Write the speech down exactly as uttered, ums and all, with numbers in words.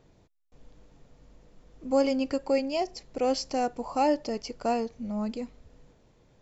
боли никакой нет просто опухают и отекают ноги